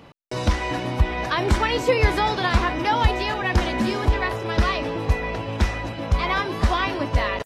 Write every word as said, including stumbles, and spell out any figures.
I'm twenty-two years old and I have no idea what I'm going to do with the rest of my life. And I'm fine with that.